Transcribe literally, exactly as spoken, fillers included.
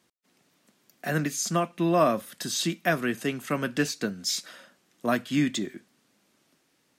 And it's not love to see everything from a distance, like you do.